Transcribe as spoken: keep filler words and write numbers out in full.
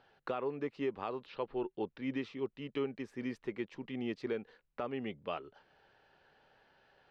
কারণ দেখিয়ে ভারত সফর ও ত্রিদেশীয় টি টোয়েন্টি সিরিজ থেকে ছুটি নিয়েছিলেন তামিম ইকবাল।